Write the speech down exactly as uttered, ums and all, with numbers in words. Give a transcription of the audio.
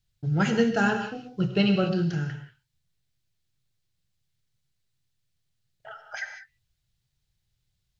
واحد انت عارفه والتاني برضو انت عارفه.